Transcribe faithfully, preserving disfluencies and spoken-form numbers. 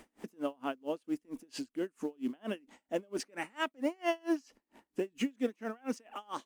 It's a Noahide law, so we think this is good for all humanity. And then what's going to happen is the Jew's going to turn around and say, ah,